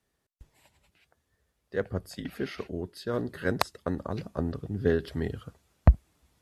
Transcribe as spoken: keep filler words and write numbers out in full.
Der Pazifische Ozean grenzt an alle anderen Weltmeere.